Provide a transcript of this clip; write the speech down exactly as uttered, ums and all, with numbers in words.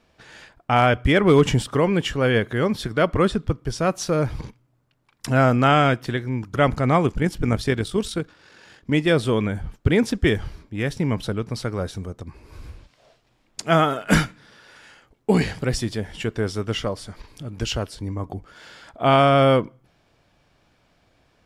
А первый очень скромный человек, и он всегда просит подписаться на телеграм-канал и, в принципе, на все ресурсы Медиазоны. В принципе, я с ним абсолютно согласен в этом. А... Ой, простите, что-то я задышался. Отдышаться не могу. А...